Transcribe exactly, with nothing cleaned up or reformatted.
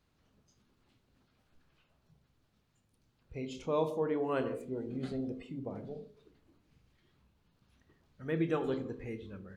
Page twelve forty-one if you're using the Pew Bible. Or maybe don't look at the page number.